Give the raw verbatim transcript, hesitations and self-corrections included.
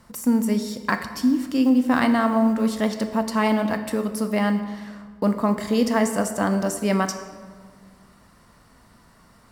sich aktiv gegen die Vereinnahmung durch rechte Parteien und Akteure zu wehren. Und konkret heißt das dann, dass wir Materialien